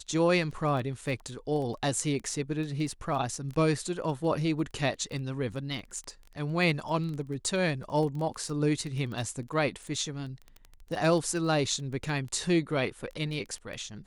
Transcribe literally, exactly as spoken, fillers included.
Joy and pride infected all as he exhibited his price and boasted of what he would catch in the river next. And when, on the return, old Mok saluted him as the great fisherman, the elf's elation became too great for any expression.